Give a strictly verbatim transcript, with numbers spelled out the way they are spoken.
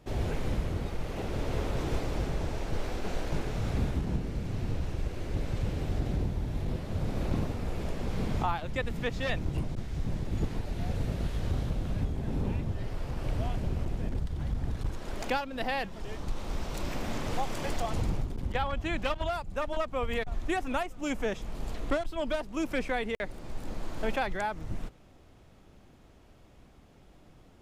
All right, let's get this fish in. Got him in the head. Got one too, doubled up, doubled up over here. Dude, that's a nice bluefish. Personal best bluefish right here. Let me try to grab him.